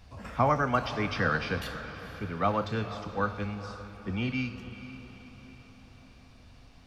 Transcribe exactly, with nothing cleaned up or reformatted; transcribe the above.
however much they cherish it, to the relatives, to orphans, the needy,